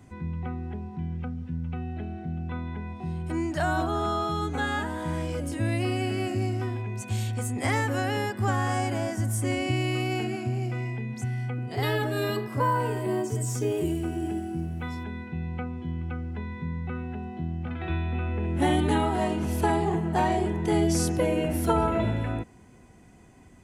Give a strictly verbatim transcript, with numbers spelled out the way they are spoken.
And all my dreams, it's never quite as it seems, never quite as it seems. I know I felt like this before.